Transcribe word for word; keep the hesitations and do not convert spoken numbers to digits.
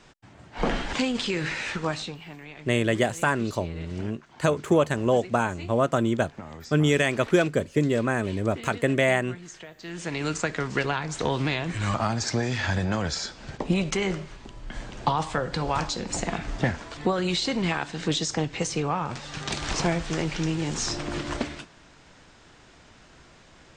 ในระยะสั้นของทั่วทั้งโลกบ้างเพราะว่าตอนนี้แบบมันมีแรงกระเพื่อมเกิดขึ้นเยอะมากเลยนะแบบผัดกันแบน offer to watch it, Sam. Yeah. Well, you shouldn't have if it was just going to piss you off. Sorry for the inconvenience.